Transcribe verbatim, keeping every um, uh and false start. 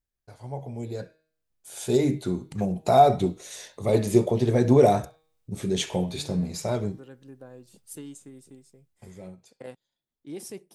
A forma como ele é feito, montado, vai dizer o quanto ele vai durar, no fim das contas também, Hum, sabe? durabilidade. Sei, sei, sei, sei. Exato. É. Esse aqui